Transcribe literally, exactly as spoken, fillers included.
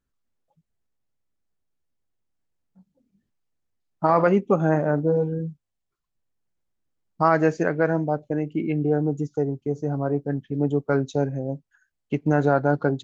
हाँ वही तो है। अगर हाँ, जैसे अगर हम बात करें कि इंडिया में जिस तरीके से हमारी कंट्री में जो कल्चर है, कितना ज्यादा कल्चर